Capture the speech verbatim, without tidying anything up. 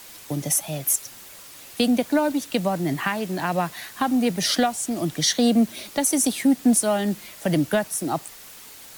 und es hältst. Wegen der gläubig gewordenen Heiden aber haben wir beschlossen und geschrieben, dass sie sich hüten sollen vor dem Götzenopfer